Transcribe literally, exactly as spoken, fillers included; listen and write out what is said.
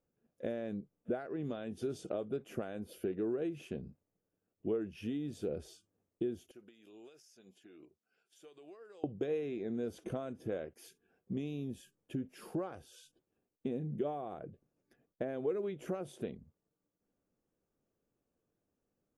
And that reminds us of the Transfiguration, where Jesus is to be listened to. So the word obey in this context means to trust in God. And what are we trusting?